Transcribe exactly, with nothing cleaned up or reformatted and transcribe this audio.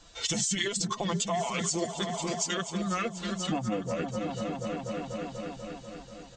Das ist der erste Kommentar, also, ne? Machen wir weiter.